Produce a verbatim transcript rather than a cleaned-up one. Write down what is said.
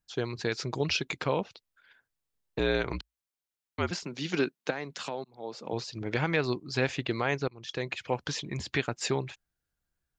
Also wir haben uns ja jetzt ein Grundstück gekauft äh, und mal wissen, wie würde dein Traumhaus aussehen? Weil wir haben ja so sehr viel gemeinsam und ich denke, ich brauche ein bisschen Inspiration.